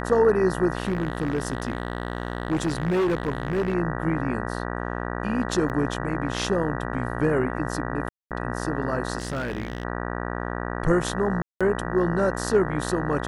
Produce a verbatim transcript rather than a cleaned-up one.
So it is with human felicity, which is made up of many ingredients, each of which may be shown to be very insignificant in civilized society. Personal merit will not serve you so much